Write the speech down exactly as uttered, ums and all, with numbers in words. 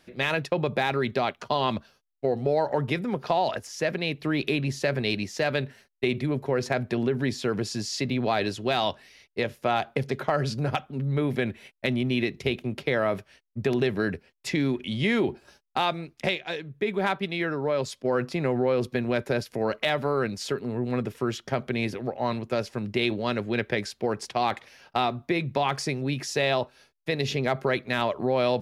manitoba battery dot com for more, or give them a call at seven eight three, eight seven eight seven. They do, of course, have delivery services citywide as well. If uh, if the car is not moving and you need it taken care of, delivered to you. Um, hey, a big happy new year to Royal Sports. You know, Royal's been with us forever, and certainly we're one of the first companies that were on with us from day one of Winnipeg Sports Talk. Uh, big Boxing Week sale finishing up right now at Royal.